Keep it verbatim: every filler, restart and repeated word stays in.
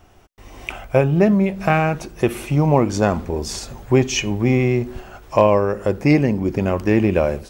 Uh, let me add a few more examples which we are uh, dealing with in our daily lives.